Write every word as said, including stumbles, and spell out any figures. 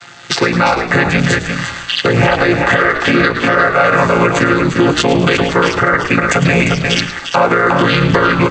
Sleep Mountain pigeons. They have a parakeet or parrot. I don't know what you're looking for. It's a little for a parakeet to me. Uh, they're a green bird.